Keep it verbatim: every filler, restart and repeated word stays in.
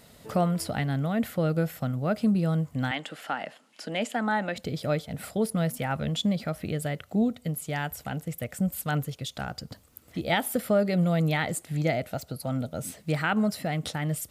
Willkommen zu einer neuen Folge von Working Beyond nine to five. Zunächst einmal möchte ich euch ein frohes neues Jahr wünschen. Ich hoffe, ihr seid gut ins Jahr zwanzig sechsundzwanzig gestartet. Die erste Folge im neuen Jahr ist wieder etwas Besonderes. Wir haben uns für ein kleines